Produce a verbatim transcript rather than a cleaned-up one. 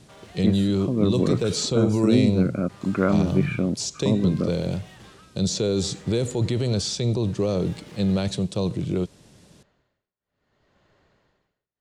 And you look at that sobering um, statement there and says, therefore giving a single drug in maximum tolerated dose